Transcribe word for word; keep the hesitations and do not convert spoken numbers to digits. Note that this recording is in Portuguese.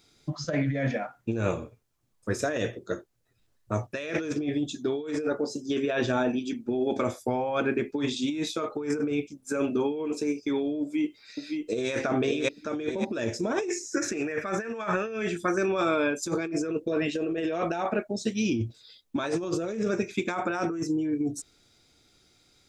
não consegue viajar. Não, foi essa época. Até dois mil e vinte e dois eu ainda conseguia viajar ali de boa para fora. Depois disso a coisa meio que desandou, não sei o que houve. É, tá meio, tá meio complexo. Mas, assim, né, fazendo um arranjo, fazendo uma, se organizando, planejando melhor, dá para conseguir ir. Mas Los Angeles vai ter que ficar para dois mil e vinte e cinco.